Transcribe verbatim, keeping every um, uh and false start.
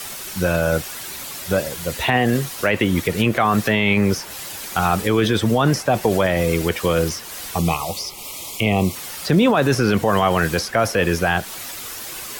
the the the pen, right, that you could ink on things. Um, it was just one step away, which was a mouse. And to me, why this is important, why I want to discuss it, is that